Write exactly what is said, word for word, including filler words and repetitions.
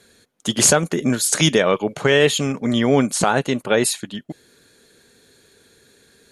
Die gesamte Industrie der Europäischen Union zahlt den Preis für die